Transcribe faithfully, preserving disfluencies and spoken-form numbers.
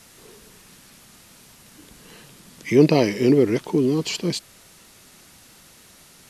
I on daai een weer record not steeds